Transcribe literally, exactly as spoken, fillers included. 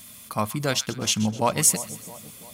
کافی داشته باشیم و باعث